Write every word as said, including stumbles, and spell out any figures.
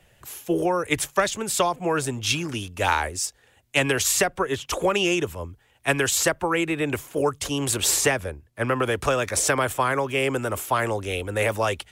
four, it's freshmen, sophomores, and G League guys, and they're separate. It's twenty-eight of them, and they're separated into four teams of seven. And remember, they play like a semifinal game and then a final game, and they have like